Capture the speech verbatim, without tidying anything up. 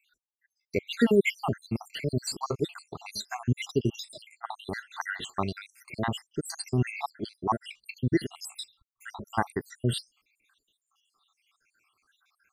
The true sense of things were realized by cities of their parish money and specifically of large businesses from private persons.